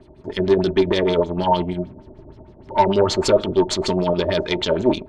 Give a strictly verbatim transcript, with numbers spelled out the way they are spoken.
and then the big daddy of them all, you are more susceptible to someone that has H I V.